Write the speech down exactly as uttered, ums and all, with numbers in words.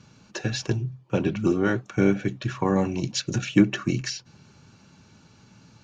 Testing, but it will work perfectly for our needs with a few tweaks.